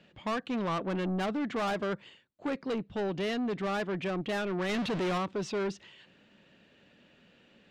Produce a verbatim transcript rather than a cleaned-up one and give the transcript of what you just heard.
parking lot when another driver quickly pulled in. The driver jumped out and ran to the officers.